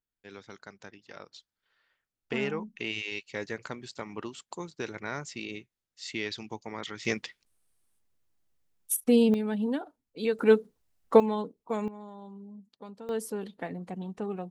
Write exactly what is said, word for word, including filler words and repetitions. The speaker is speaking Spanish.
de los alcantarillados. Pero Mm, eh, que hayan cambios tan bruscos de la nada, sí, sí es un poco más reciente. sí, me imagino. Yo creo como, como con todo eso del calentamiento global.